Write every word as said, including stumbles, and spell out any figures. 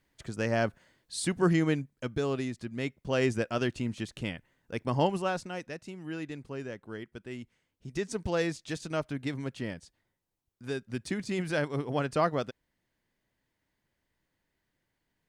because they have superhuman abilities to make plays that other teams just can't. Like Mahomes last night, that team really didn't play that great, but they he did some plays just enough to give him a chance. The the two teams I want to talk about,